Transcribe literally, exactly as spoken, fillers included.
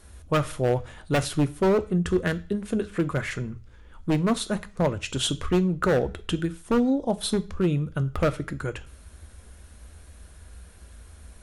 Wherefore, lest we fall into an infinite regression, we must acknowledge the Supreme God to be full of supreme and perfect good.